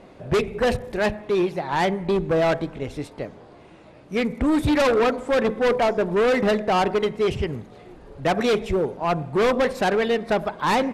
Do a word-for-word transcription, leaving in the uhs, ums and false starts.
Biggest threat is antibiotic resistance. In two thousand fourteen report of the World Health Organization, W H O, on global surveillance of antibiotics,